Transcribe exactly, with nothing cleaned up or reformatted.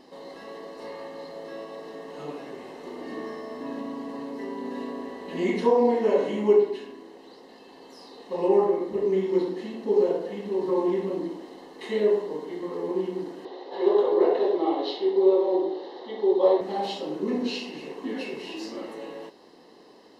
And he told me that he would, the Lord would put me with people that people don't even care for, people don't even look or recognize, people that don't, people bypass them, ministers or preachers.